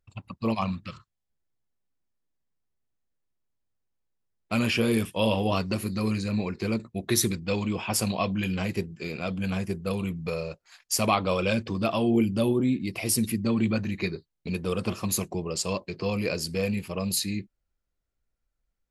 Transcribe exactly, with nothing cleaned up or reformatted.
خططت له مع المنتخب. انا شايف اه هو هداف الدوري زي ما قلت لك، وكسب الدوري وحسمه قبل نهايه الد- قبل نهايه الدوري بسبع جولات، وده اول دوري يتحسم فيه الدوري بدري كده من الدوريات الخمسه الكبرى، سواء ايطالي اسباني فرنسي.